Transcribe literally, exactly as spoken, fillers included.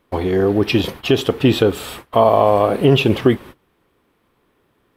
here, which is just a piece of uh, inch and three